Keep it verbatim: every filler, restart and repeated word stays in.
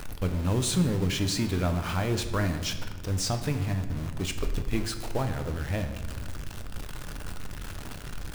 But no sooner was she seated on the highest branch than something happened which put the pigs quite out of her head.